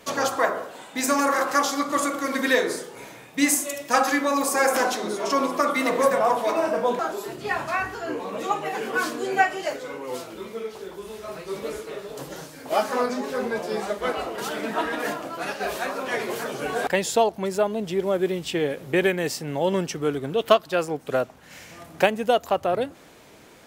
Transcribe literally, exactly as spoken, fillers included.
Кашпайт. Биз аларга каршылык көрсөткөндү билебиз. Биз тажрыйбалуу саясатчыбыз. Ошондуктан бийлик бизден коркпойт. Судья бардыгын жооп бере турган күн да келет. Конституциялык мыйзамдын жыйырма биринчи беренесинин онунчу бөлүгүндө так жазылып турат. Кандидат катары